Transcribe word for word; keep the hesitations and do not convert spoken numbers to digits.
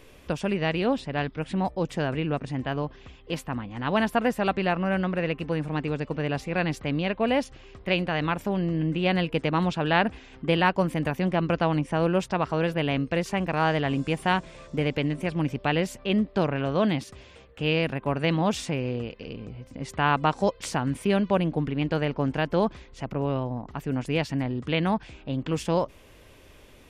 Solidario será el próximo ocho de abril, lo ha presentado esta mañana. Buenas tardes, habla Pilar Nuero en nombre del equipo de informativos de COPE de la Sierra en este miércoles treinta de marzo, un día en el que te vamos a hablar de la concentración que han protagonizado los trabajadores de la empresa encargada de la limpieza de dependencias municipales en Torrelodones, que, recordemos, eh, eh, está bajo sanción por incumplimiento del contrato. Se aprobó hace unos días en el Pleno e incluso